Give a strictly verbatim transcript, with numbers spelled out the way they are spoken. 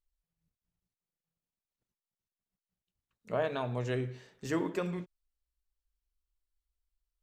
Ouais, non, moi j'ai j'ai aucun doute